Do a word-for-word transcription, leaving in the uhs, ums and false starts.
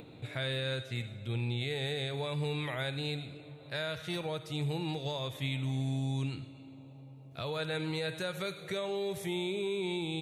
الحياة الدنيا وهم عن الآخرة هم غافلون. أولم يتفكروا في